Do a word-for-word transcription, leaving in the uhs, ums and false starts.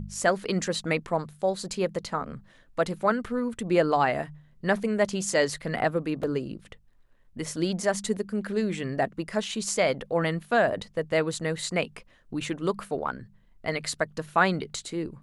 Self-interest may prompt falsity of the tongue, but if one prove to be a liar, nothing that he says can ever be believed. This leads us to the conclusion that because she said or inferred that there was no snake, we should look for one, and expect to find it too.